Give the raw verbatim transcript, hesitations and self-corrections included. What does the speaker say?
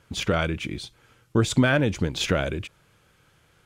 strategies, risk management strategy.